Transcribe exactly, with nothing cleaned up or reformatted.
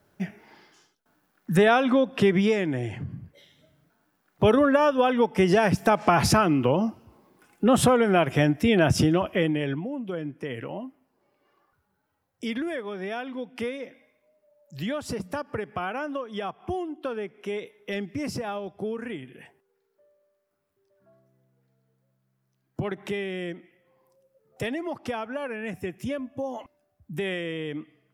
de algo que viene. Por un lado, algo que ya está pasando, no solo en la Argentina, sino en el mundo entero. Y luego de algo que Dios está preparando y a punto de que empiece a ocurrir. Porque tenemos que hablar en este tiempo de